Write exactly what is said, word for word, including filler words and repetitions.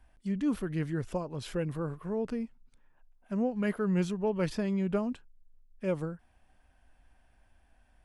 You do forgive your thoughtless friend for her cruelty, and won't make her miserable by saying you don't? Ever.